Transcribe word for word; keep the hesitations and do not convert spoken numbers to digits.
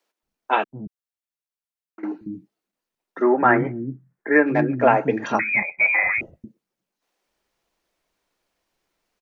อาจ อืม อือฮึ รู้ไหม อือฮึ เรื่องนั้นกลายเป็นข่าว